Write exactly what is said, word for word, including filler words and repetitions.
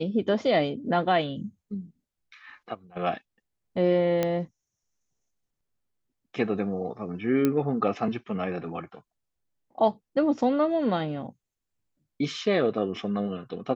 え、一試合長いん？うん。多分長い。えけどでも、多分じゅうごふんからさんじゅっぷんの間で終わると。ー、あ、でもそんなもんなんや。いち試合は多分そんなものだと思う。